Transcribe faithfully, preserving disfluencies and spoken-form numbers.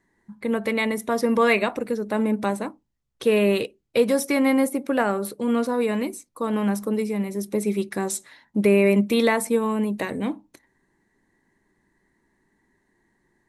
que no tenían espacio en bodega, porque eso también pasa, que ellos tienen estipulados unos aviones con unas condiciones específicas de ventilación y tal, ¿no?